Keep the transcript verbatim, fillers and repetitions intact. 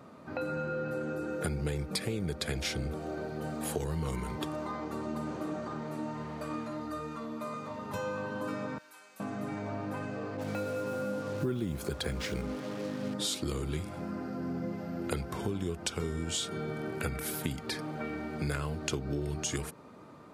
and maintain the tension for a moment. Relieve the tension slowly and pull your toes and feet now towards your